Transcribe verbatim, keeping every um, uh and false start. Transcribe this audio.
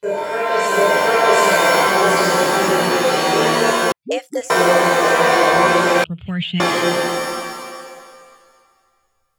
If this proportion